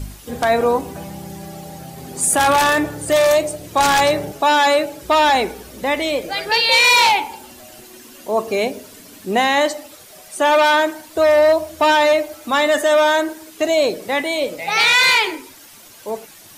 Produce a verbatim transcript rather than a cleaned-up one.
five row. seven, six, five, five, five. That is twenty-eight. Okay. Next, seven, two, five, minus seven, three. That is ten. Okay.